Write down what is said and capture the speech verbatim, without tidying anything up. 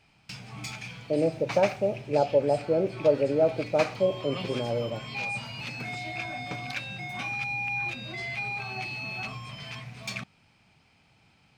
En este caso, la población volvería a ocuparse en primavera.